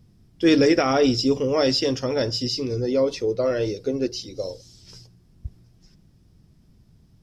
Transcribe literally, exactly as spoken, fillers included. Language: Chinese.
对雷达以及红外线传感器性能的要求当然也跟着提高。